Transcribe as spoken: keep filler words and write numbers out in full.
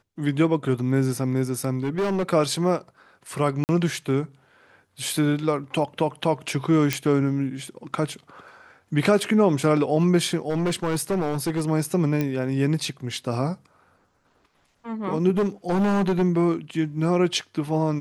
Video bakıyordum ne izlesem ne izlesem diye. Bir anda karşıma fragmanı düştü. İşte dediler tak tak tak çıkıyor işte önüm işte kaç birkaç gün olmuş herhalde on beş on beş Mayıs'ta mı on sekiz Mayıs'ta mı ne yani yeni çıkmış daha. Hı hı. Ben dedim ana dedim böyle ne ara çıktı falan